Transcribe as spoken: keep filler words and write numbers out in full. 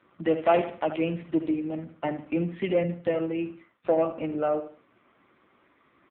They fight against the demon and incidentally fall in love.